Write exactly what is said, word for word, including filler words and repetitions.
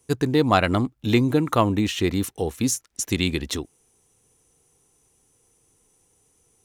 അദ്ദേഹത്തിന്റെ മരണം Lincoln county Sharif office സ്ഥിരീകരിച്ചു.